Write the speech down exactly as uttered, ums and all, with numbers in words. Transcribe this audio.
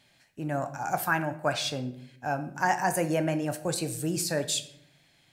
You know, a final question. Um, as a Yemeni, of course, you've researched